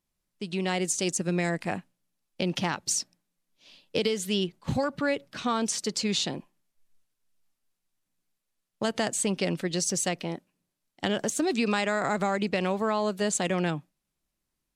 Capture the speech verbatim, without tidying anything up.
the United States of America, in caps. It is the corporate constitution. Let that sink in for just a second. And some of you might have already been over all of this. I don't know.